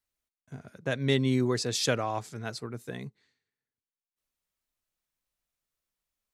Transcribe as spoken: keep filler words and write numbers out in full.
uh, that menu where it says shut off and that sort of thing.